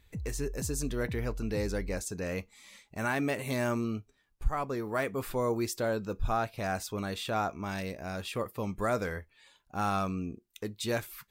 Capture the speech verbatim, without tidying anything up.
Assistant Director Hilton Day is our guest today, and I met him probably right before we started the podcast when I shot my uh, short film Brother. Um, Jeff